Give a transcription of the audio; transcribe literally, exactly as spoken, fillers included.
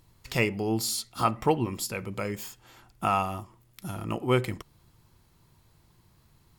cables had problems. They were both uh, uh, not working.